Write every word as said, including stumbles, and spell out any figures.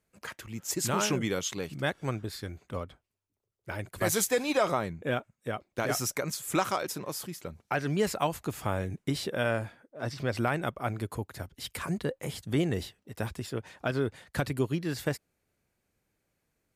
Katholizismus Nein, schon wieder schlecht. Merkt man ein bisschen dort. Nein, Quatsch. Es ist der Niederrhein. Ja, ja. Da ja. ist es ganz flacher als in Ostfriesland. Also mir ist aufgefallen, ich, äh, als ich mir das Line-Up angeguckt habe, ich kannte echt wenig. Da dachte ich so, also Kategorie dieses Festivals